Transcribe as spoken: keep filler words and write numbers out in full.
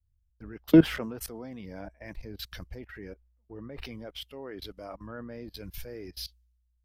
The recluse from Lithuania and his compatriot were making up stories about mermaids and fays.